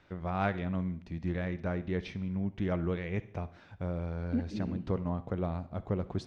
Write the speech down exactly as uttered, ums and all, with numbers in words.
variano, ti direi dai dieci minuti all'oretta, eh, siamo intorno a quella, a quella questione.